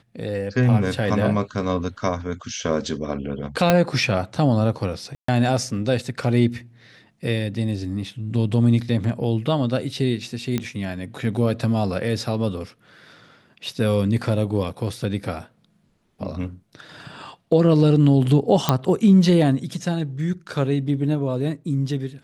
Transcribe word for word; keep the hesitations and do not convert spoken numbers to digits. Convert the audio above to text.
e, Şey mi? parçayla. Panama kanalı kahve kuşağı civarları. Kahve kuşağı tam olarak orası. Yani aslında işte Karayip e, denizinin işte Do- Dominik'le oldu ama da içeri işte şeyi düşün yani Guatemala, El Salvador, işte o Nikaragua, Costa Rica Hı falan. hı. Oraların olduğu o hat, o ince yani iki tane büyük karayı birbirine bağlayan ince bir